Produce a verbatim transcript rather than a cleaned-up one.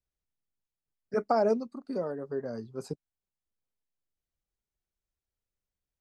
Preparando pro pior, na verdade. Você